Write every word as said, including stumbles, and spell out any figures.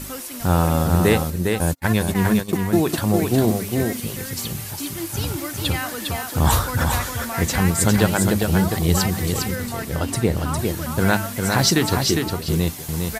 아, 근데, 근데, 장혁이님은 축구 참호구, 참 선정하는 선정하는 건 이해했습니다. 이해했습니다. 어떻게, 어떻게. 그러나, 사실을 적시를 적시네.